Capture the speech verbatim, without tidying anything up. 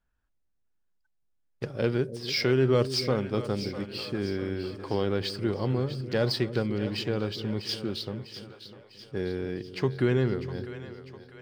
Ya evet, şöyle bir artısı var, zaten dedik eee, kolaylaştırıyor ama gerçekten böyle bir şey araştırmak istiyorsam eee, çok güvenemiyorum ya.